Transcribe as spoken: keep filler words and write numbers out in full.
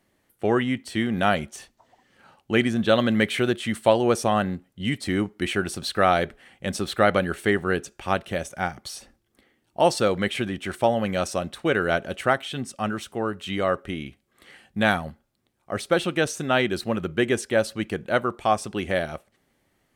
for you tonight. Ladies and gentlemen, make sure that you follow us on YouTube. Be sure to subscribe and subscribe on your favorite podcast apps. Also, make sure that you're following us on Twitter at attractions underscore GRP. Now, our special guest tonight is one of the biggest guests we could ever possibly have.